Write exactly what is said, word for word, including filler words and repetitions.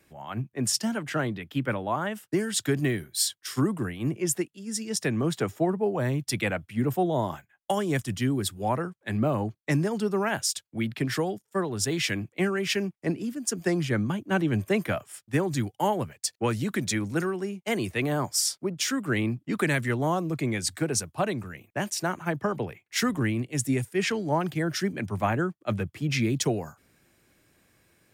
on, instead of trying to keep it alive, there's good news. TruGreen is the easiest and most affordable way to get a beautiful lawn. All you have to do is water and mow, and they'll do the rest. Weed control, fertilization, aeration, and even some things you might not even think of. They'll do all of it, while you can do literally anything else. With TruGreen, you can have your lawn looking as good as a putting green. That's not hyperbole. TruGreen is the official lawn care treatment provider of the P G A Tour.